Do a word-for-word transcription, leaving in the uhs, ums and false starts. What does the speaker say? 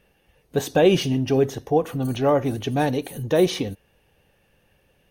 Vespasian enjoyed support from the majority of the Germanic and Dacian.